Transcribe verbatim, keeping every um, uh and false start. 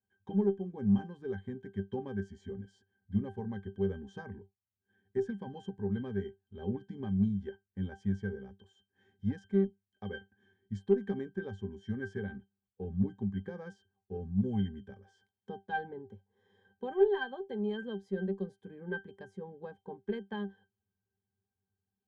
¿Cómo lo pongo en manos de la gente que toma decisiones, de una forma que puedan usarlo? Es el famoso problema de la última milla en la ciencia de datos. Y es que, a ver, históricamente las soluciones eran o muy complicadas o muy limitadas. Totalmente. Por un lado, tenías la opción de construir una aplicación web completa,